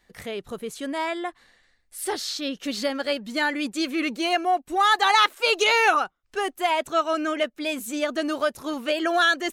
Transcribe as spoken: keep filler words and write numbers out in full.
Créé professionnel, sachez que j'aimerais bien lui divulguer mon poing dans la figure. Peut-être aurons-nous le plaisir de nous retrouver loin de